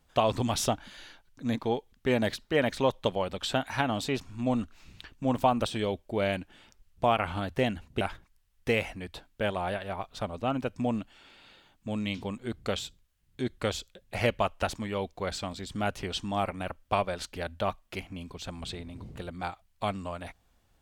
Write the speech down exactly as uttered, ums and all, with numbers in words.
osoittautumassa niin kuin pieneksi, pieneksi lottovoitoksi. Hän on siis mun, mun fantasy-joukkueen parhaiten tehnyt pelaaja, ja sanotaan nyt, että mun, mun niin kuin ykkös, ykköshepat tässä mun joukkueessa on siis Matthews, Marner, Pavelski ja Dakki, niin kuin semmosia, niin kuin, kelle mä annoin